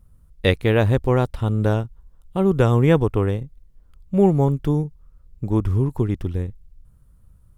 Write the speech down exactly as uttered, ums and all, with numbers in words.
একেৰাহে পৰা ঠাণ্ডা আৰু ডাৱৰীয়া বতৰে মোৰ মনটো গধুৰ কৰি তোলে।